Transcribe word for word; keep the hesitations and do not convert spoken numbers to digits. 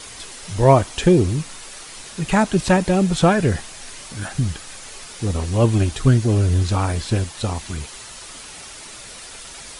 brought to, the captain sat down beside her, and, with a lovely twinkle in his eye, said softly,